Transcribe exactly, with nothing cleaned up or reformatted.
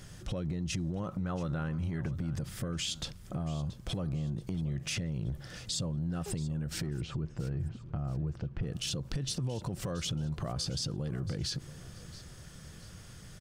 plugins, you want Melodyne here to be the first uh, plugin in your chain, so nothing interferes with the uh, with the pitch. So pitch the vocal first and then process it later, basically.